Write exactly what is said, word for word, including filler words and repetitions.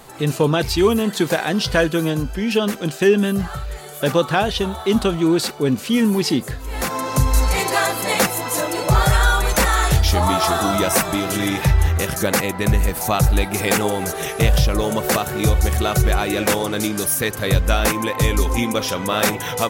Informationen zu Veranstaltungen, Büchern und Filmen, Reportagen, Interviews und viel Musik. שמישהו יסביר לי איך גן עדן הפך לגיהנום, איך שלום הפך להיות מחלף באיילון. אני נושא את הידיים לאלוהים בשמיים.